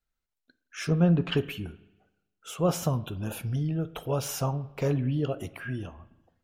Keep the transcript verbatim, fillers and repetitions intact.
Chemin de Crépieux, soixante-neuf mille trois cents Caluire-et-Cuire